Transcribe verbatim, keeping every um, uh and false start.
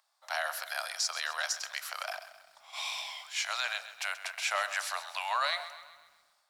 paraphernalia, so they arrested me for that. Sure they didn't t- t- charge you for luring?